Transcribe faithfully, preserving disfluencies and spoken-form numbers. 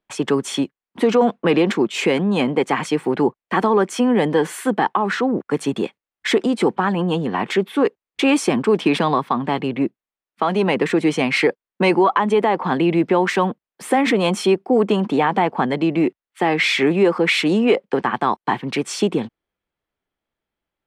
息周期。最终，美联储全年的加息幅度达到了惊人的四百二十五个基点，是一九八零年以来之最，这也显著提升了房贷利率。房地美的数据显示，美国按揭贷款利率飙升，三十年期固定抵押贷款的利率在十月和十一月都达到百分之七点零。